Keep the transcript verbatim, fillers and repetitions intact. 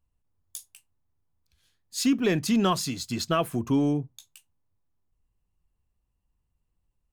See plenty nurses dey snap photo.